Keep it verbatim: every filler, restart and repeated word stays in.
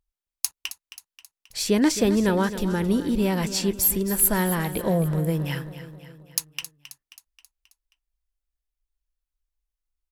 Ciana cia nyina wa Kimani iriaga chips na salad o muthenya.